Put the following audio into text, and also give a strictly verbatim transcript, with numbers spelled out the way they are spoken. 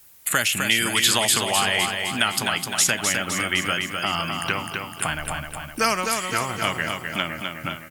fresh and fresh new, which is also why, why not to like segue into the movie, but um, don't don't find out. No, no, no, no. Okay, okay, no, no, no, no.